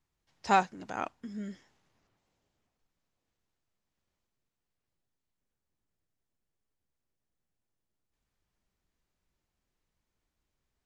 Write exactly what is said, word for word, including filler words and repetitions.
talking about. Hmm.